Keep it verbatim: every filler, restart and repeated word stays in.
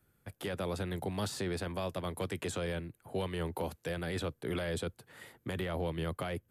äkkiä tällaisen niin kuin massiivisen valtavan kotikisojen huomion kohteena, isot yleisöt, mediahuomio, kaikki.